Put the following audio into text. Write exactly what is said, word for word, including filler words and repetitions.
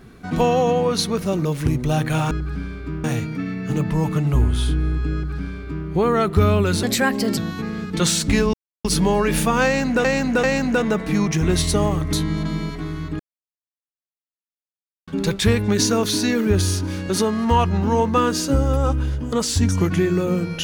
Pause with a lovely black eye and a broken nose, where a girl is attracted to skills more refined than the pugilist's art. To take myself serious as a modern romancer, and I secretly learned